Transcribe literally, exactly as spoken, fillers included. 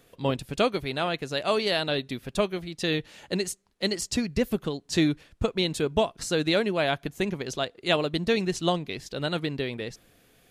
more into photography. Now I can say, oh yeah, and I do photography too. And it's and it's too difficult to put me into a box. So the only way I could think of it is like, yeah, well, I've been doing this longest, and then I've been doing this.